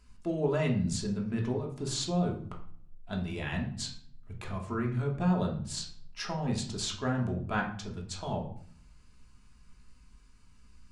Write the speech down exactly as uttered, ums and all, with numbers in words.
fall ends in the middle of the slope, and the ant, recovering her balance, tries to scramble back to the top.